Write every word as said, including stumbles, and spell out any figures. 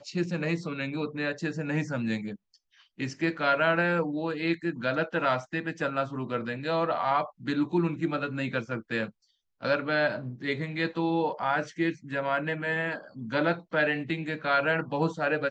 अच्छे से नहीं सुनेंगे उतने अच्छे से नहीं समझेंगे। इसके कारण वो एक गलत रास्ते पे चलना शुरू कर देंगे और आप बिल्कुल उनकी मदद नहीं कर सकते हैं। अगर मैं देखेंगे तो आज के जमाने में गलत पेरेंटिंग के कारण बहुत सारे